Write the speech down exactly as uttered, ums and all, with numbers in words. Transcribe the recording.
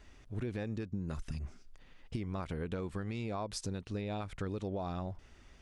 would have ended nothing," he muttered over me obstinately after a little while.